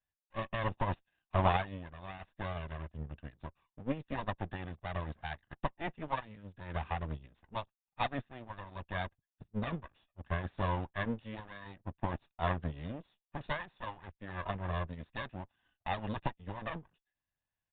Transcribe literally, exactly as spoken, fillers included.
and, and of course, Hawaii and Alaska and everything in between. So we feel that the data is not always accurate. But if you want to use data, how do we use it? Well, obviously, we're going to look at numbers, okay? So M G M A reports R V Us, per se. So if you're under an R V U schedule, I would look at your numbers.